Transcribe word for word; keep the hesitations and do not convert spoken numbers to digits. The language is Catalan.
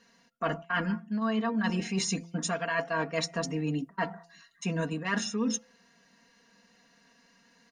Per tant, no era un edifici consagrat a aquestes divinitats, sinó diversos